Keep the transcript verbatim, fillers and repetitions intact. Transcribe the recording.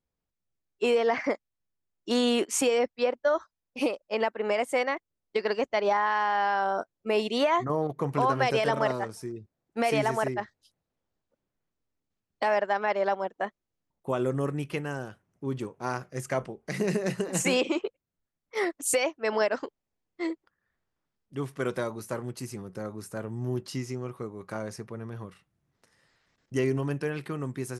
Y de la y si despierto en la primera escena, yo creo que estaría, me iría No, o me completamente haría la muerta. aterrado, sí. Me haría Sí, la sí, sí. muerta. La verdad, me haría la muerta. ¿Cuál honor ni que nada? Huyo. Ah, escapo. Sí, sé, me muero. Uf, pero te va a gustar muchísimo, te va a gustar muchísimo el juego, cada vez se pone mejor. Y hay un momento en el que uno empieza